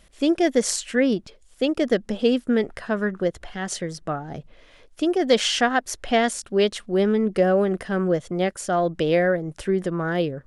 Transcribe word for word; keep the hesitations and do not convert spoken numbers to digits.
Think of the street. Think of the pavement covered with passers-by. Think of the shops past which women go and come with necks all bare and through the mire.